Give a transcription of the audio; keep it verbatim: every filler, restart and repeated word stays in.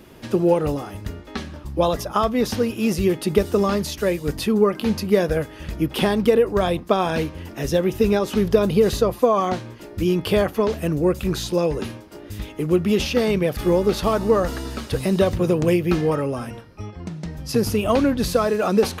the water line. While it's obviously easier to get the line straight with two working together, you can get it right by, as everything else we've done here so far, being careful and working slowly. It would be a shame after all this hard work to end up with a wavy water line. Since the owner decided on this